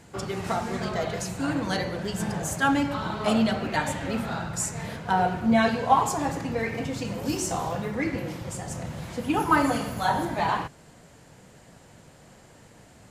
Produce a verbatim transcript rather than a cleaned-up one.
Didn't properly digest food and let it release into the stomach, ending up with acid reflux. Um, now you also have something very interesting that we saw in your breathing assessment. So if you don't mind laying flat on your back,